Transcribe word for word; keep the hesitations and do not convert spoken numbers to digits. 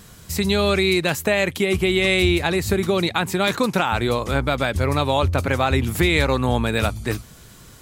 Signori da Sterchi a k a. Alessio Rigoni, anzi no, al contrario, eh, vabbè, per una volta prevale il vero nome della, del